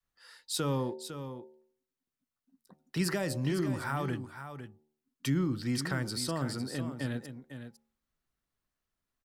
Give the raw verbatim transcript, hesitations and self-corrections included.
So, so these guys knew these guys how knew to how to do these do kinds of these songs, kinds and, of songs and, and, and, and, and it's